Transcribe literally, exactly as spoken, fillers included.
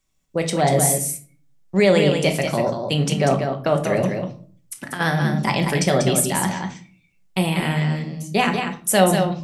which was, which was really, really difficult, difficult thing to go, to go, go through, through. Um, that infertility, that infertility stuff. stuff. And, and yeah, yeah. So, so